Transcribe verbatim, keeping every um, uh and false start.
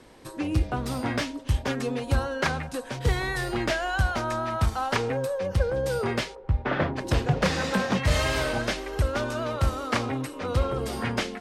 Beyond, and give me your love to handle. Take a bit of my love.